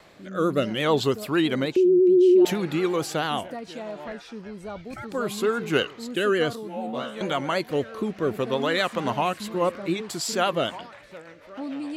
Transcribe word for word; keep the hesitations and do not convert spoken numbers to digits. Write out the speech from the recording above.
Urban nails a three to make two De La Salle. Cooper surges. Darius Mola into Michael Cooper for the layup, and the Hawks go up eight to seven.